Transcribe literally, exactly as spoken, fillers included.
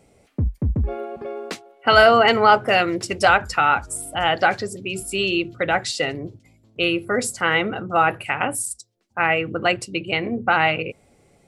Hello and welcome to Doc Talks, uh, Doctors of B C production, a first-time vodcast. I would like to begin by